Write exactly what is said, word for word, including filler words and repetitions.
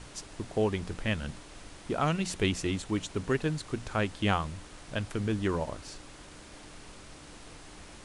according to Pennant, the only species which the Britons could take young and familiarise.